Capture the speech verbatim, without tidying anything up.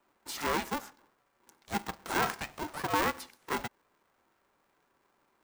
schrijver. Je hebt een prachtig boek gemaakt.